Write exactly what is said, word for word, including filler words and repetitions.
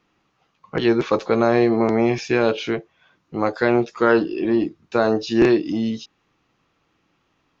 Twagiye dufatwa nabi mu minsi yacu ya nyuma kandi twaritangiye iyi.